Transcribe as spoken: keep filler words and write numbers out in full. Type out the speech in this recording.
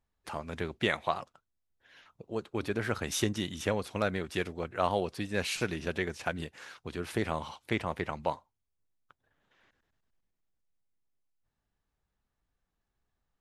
糖的这个变化了。我我觉得是很先进，以前我从来没有接触过。然后我最近试了一下这个产品，我觉得非常好，非常非常棒。